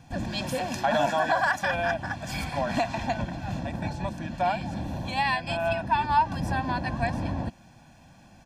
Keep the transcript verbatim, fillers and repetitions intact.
Me too. I don't know yet, but uh, of course. Hey, thanks a lot for your time. Yeah, and, and if uh, you come up with some other questions.